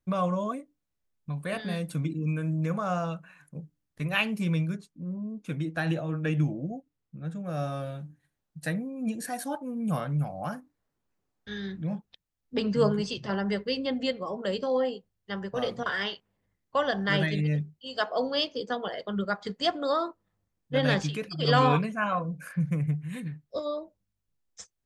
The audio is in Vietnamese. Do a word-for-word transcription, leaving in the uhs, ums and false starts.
màu thôi, màu vét Ừ. này chuẩn bị. Nếu mà tiếng Anh thì mình cứ chuẩn bị tài liệu đầy đủ, nói chung là tránh những sai sót nhỏ nhỏ ấy, Ừ. đúng không? Bình thường thì chị toàn làm việc với nhân viên của ông đấy thôi, làm việc qua điện Vâng. thoại. Có lần Đợt này thì mình này đi gặp ông ấy thì xong rồi lại còn được gặp trực tiếp nữa, đợt nên là này ký chị kết cứ hợp bị đồng lớn lo. hay sao? Ừ,